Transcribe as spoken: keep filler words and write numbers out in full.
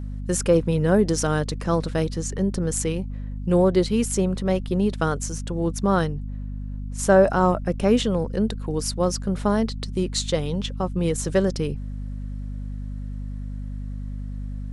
This gave me no desire to cultivate his intimacy, nor did he seem to make any advances towards mine, so our occasional intercourse was confined to the exchange of mere civility.